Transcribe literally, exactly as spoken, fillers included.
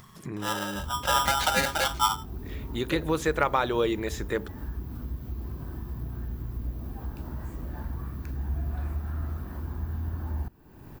Hum. Pra tentar enfrentar. E o que, que você trabalhou aí nesse tempo?